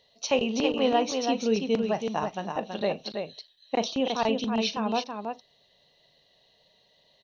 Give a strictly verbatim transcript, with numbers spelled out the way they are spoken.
Teulu welais ti flwyddyn diwethaf yn hyfryd, felly rhaid i ni siarad